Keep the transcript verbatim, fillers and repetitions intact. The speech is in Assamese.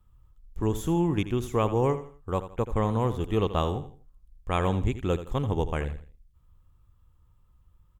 প্ৰচুৰ ঋতুস্ৰাৱৰ ৰক্তক্ষৰণৰ জটিলতাও প্ৰাৰম্ভিক লক্ষণ হ'ব পাৰে।